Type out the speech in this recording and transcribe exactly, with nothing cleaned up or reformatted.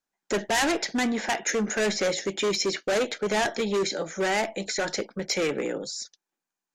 The Barrett manufacturing process reduces weight without the use of rare, exotic materials.